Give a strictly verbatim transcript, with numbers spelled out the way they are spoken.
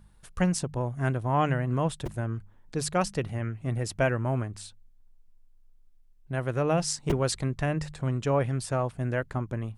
of principle and of honor in most of them, disgusted him in his better moments. Nevertheless, he was content to enjoy himself in their company.